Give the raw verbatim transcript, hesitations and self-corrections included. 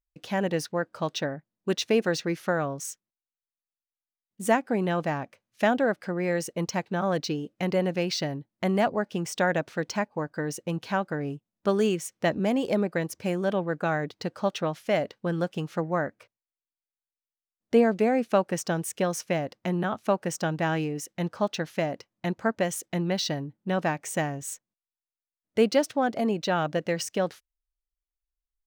Canada's work culture, which favors referrals. Zachary Novak, founder of Careers in Technology and Innovation, a networking startup for tech workers in Calgary, believes that many immigrants pay little regard to cultural fit when looking for work. They are very focused on skills fit and not focused on values and culture fit, and purpose and mission, Novak says. They just want any job that they're skilled for.